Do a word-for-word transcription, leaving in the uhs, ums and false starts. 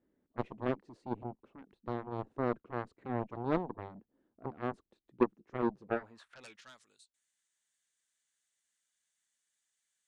I should like to see him clapped down in a third-class carriage on the Underground and asked to give the trades of all his fellow travellers.